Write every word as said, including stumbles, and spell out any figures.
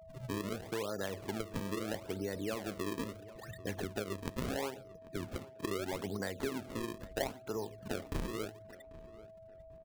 de esto agradecemos también la solidaridad que tuvimos en el sector de Putumayo, en la comuna de Kempes, Castro,